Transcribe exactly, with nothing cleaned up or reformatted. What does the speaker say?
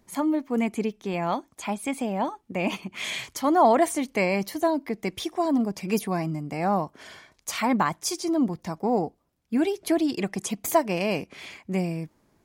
선물 보내드릴게요. 잘 쓰세요. 네, 저는 어렸을 때 초등학교 때 피구하는 거 되게 좋아했는데요. 잘 맞히지는 못하고 요리조리 이렇게 잽싸게 네